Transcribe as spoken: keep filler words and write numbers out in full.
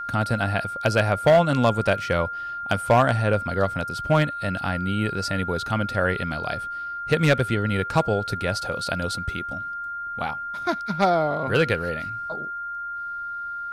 content I have, as I have fallen in love with that show. I'm far ahead of my girlfriend at this point, and I need the Sandy Boys commentary in my life. Hit me up if you ever need a couple to guest host. I know some people. Wow. Really good rating. Oh.